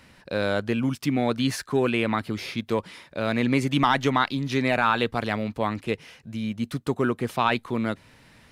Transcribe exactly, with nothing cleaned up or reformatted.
uh, dell'ultimo disco Lema, che è uscito uh, nel mese di maggio, ma in generale parliamo un po' anche di, di tutto quello che fai con